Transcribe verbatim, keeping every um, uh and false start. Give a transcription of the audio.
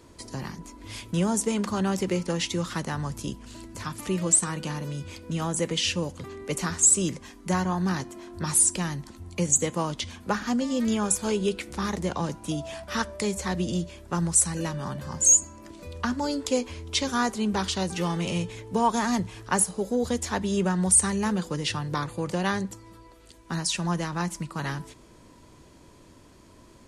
دارند. نیاز به امکانات بهداشتی و خدماتی، تفریح و سرگرمی، نیاز به شغل، به تحصیل، درآمد، مسکن، ازدواج و همه نیازهای یک فرد عادی حق طبیعی و مسلم آنهاست. اما اینکه چقدر این بخش از جامعه واقعاً از حقوق طبیعی و مسلم خودشان برخوردارند، من از شما دعوت می‌کنم